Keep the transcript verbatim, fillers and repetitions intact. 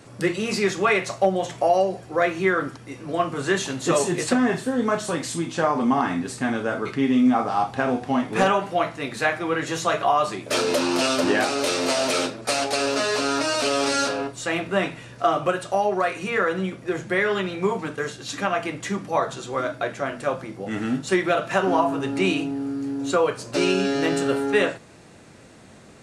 the easiest way, it's almost all right here in one position. So it's, it's, it's, kind of, it's very much like Sweet Child of Mine, just kind of that repeating of the pedal point. Lick. Pedal point thing, exactly what it is, just like Ozzy. Yeah. Same thing, uh, but it's all right here, and then you, there's barely any movement. There's it's kind of like in two parts, is what I, I try and tell people. Mm-hmm. So you've got a pedal off of the D, so it's D and then to the fifth.